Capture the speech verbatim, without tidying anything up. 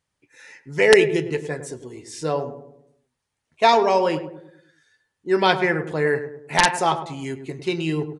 Very good defensively. So, Cal Raleigh, you're my favorite player. Hats off to you. Continue